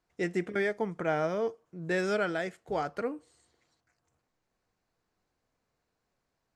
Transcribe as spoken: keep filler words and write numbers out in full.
El tipo había comprado Dead or Alive cuatro.